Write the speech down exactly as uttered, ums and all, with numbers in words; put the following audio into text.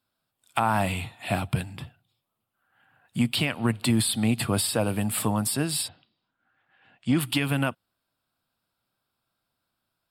I happened. You can't reduce me to a set of influences. You've given up